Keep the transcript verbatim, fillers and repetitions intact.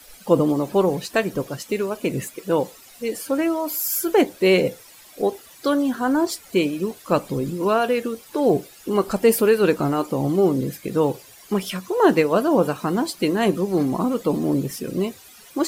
子供のフォローをしたりとかしてるわけですけど、で、それをすべて夫に話しているかと言われると、まあ家庭それぞれかなとは思うんですけど、まあひゃくまでわざわざ話してない部分もあると思うんですよね。もし